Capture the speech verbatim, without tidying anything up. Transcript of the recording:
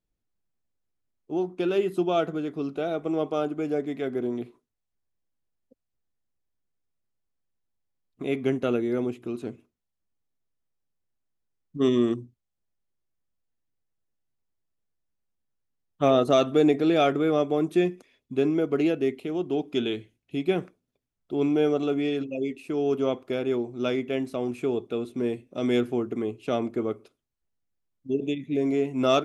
वो किला ही सुबह आठ बजे खुलता है, अपन वहां पांच बजे जाके क्या करेंगे? एक घंटा लगेगा मुश्किल से। हम्म। हाँ, सात बजे निकले, आठ बजे वहां पहुंचे। दिन में बढ़िया देखे वो दो किले। ठीक है। तो उनमें मतलब ये लाइट शो जो आप कह रहे हो, लाइट एंड साउंड शो होता है उसमें, अमेर फोर्ट में शाम के वक्त। वो देख लेंगे।